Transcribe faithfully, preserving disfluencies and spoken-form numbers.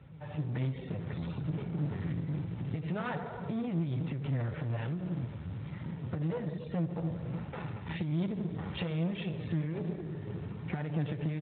basics. It's not easy to care for them, but it is simple. Feed, change, soothe, try to catch a few